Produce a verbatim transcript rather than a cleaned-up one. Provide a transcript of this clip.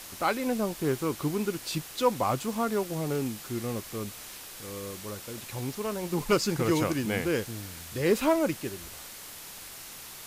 딸리는 상태에서 그분들을 직접 마주하려고 하는 그런 어떤 어, 뭐랄까 경솔한 행동을 하시는 그렇죠. 경우들이 있는데 네. 음. 내상을 입게 됩니다.